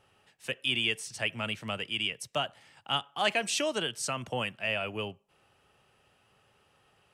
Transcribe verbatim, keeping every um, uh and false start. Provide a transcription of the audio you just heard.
for idiots to take money from other idiots. But uh, like I'm sure that at some point A I will